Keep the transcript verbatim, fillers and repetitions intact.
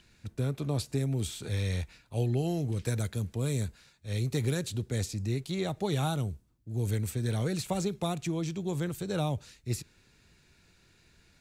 Portanto, nós temos, é, ao longo até da campanha, é, integrantes do P S D que apoiaram o governo federal. Eles fazem parte hoje do governo federal. Esse